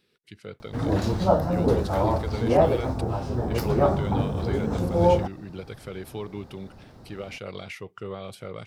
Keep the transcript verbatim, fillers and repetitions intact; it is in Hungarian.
kifejezetten jó kockázatkezelés mellett, és alapvetően az éretlenfedési ügyletek felé fordultunk, kivásárlások, vállalatfelvásárlások